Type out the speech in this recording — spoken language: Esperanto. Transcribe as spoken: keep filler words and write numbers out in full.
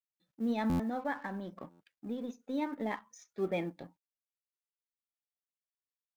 Mia malnova amiko, diris tiam la studento.